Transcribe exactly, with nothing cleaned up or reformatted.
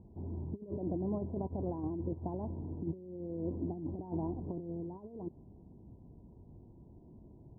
Lo que entendemos es que va a ser la antesala de la entrada por el lado de la